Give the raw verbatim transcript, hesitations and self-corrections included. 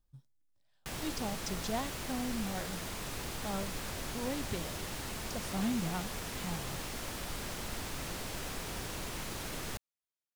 We talked to Jack Cohen Martin of Greybit to find out how.